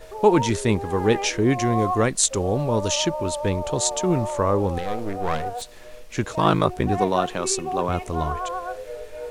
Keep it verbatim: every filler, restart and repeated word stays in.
What would you think of a wretch who, during a great storm, while the ship was being tossed to and fro on the angry waves, should climb up into the lighthouse and blow out the light?